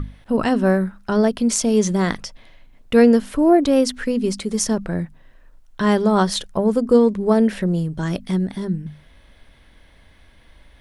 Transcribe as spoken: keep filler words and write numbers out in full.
However, all I can say is that, during the four days previous to the supper, I lost all the gold won for me by M M